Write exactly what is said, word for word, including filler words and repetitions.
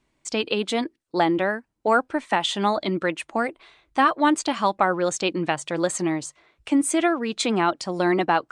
estate agent, lender, or professional in Bridgeport that wants to help our real estate investor listeners, consider reaching out to learn about